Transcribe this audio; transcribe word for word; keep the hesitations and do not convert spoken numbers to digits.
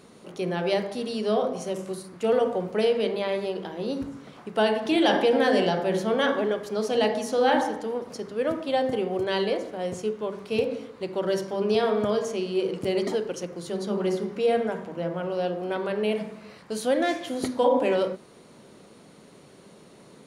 quien había adquirido, dice, pues yo lo compré, venía ahí, ahí. ¿Y para qué quiere la pierna de la persona? Bueno, pues no se la quiso dar, se, tuvo, se tuvieron que ir a tribunales para decir por qué le correspondía o no el, el derecho de persecución sobre su pierna, por llamarlo de alguna manera. Entonces suena chusco, pero